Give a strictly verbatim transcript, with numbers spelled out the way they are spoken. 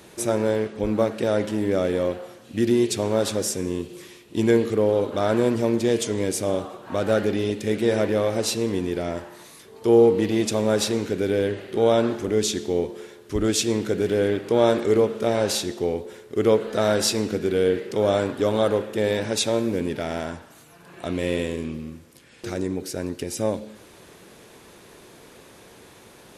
상을 본받게 하기 위하여 미리 정하셨으니 이는 그로 많은 형제 중에서 맏아들이 되게 하려 하심이니라. 또 미리 정하신 그들을 또한 부르시고 부르신 그들을 또한 의롭다 하시고 의롭다 하신 그들을 또한 영화롭게 하셨느니라. 아멘. 담임 목사님께서